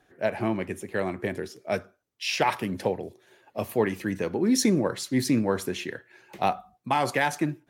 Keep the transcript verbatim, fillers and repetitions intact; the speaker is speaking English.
at home against the Carolina Panthers. A shocking total of forty-three, though. But we've seen worse. We've seen worse this year. Uh, Myles Gaskin,